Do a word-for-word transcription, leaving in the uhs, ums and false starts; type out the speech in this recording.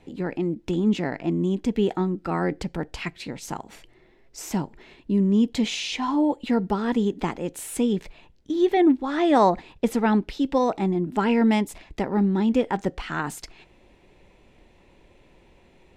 you're in danger and need to be on guard to protect yourself. So you need to show your body that it's safe, even while it's around people and environments that remind it of the past.